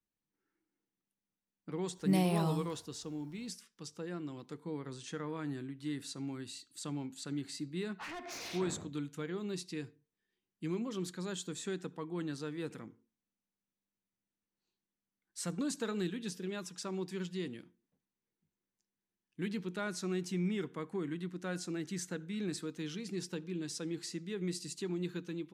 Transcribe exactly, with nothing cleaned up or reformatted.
роста, небывалого роста самоубийств, постоянного такого разочарования людей в, самой, в, самом, в самих себе, поиск удовлетворенности. И мы можем сказать, что все это погоня за ветром. С одной стороны, люди стремятся к самоутверждению. Люди пытаются найти мир, покой, люди пытаются найти стабильность в этой жизни, стабильность самих себе, вместе с тем у них это не